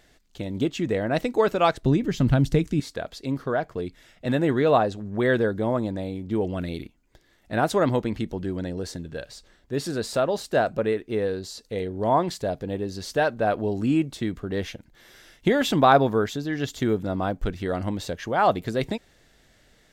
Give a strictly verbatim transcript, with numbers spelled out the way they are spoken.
can get you there. And I think Orthodox believers sometimes take these steps incorrectly, and then they realize where they're going and they do a one eighty. And that's what I'm hoping people do when they listen to this. This is a subtle step, but it is a wrong step, and it is a step that will lead to perdition. Here are some Bible verses. There's just two of them I put here on homosexuality, because I think